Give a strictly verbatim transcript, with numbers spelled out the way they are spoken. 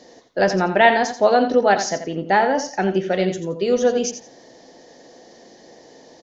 Les membranes poden trobar-se pintades amb diferents motius o dissenys.